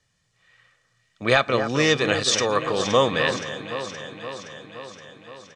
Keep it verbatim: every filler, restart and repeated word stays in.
We happen to live in a historical moment